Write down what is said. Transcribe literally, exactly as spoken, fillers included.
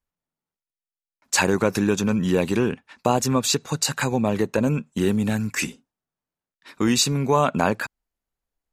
자료가 들려주는 이야기를 빠짐없이 포착하고 말겠다는 예민한 귀, 의심과 날카